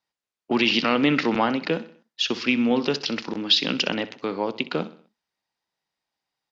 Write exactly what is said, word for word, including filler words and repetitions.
Originalment romànica, sofrí moltes transformacions en època gòtica.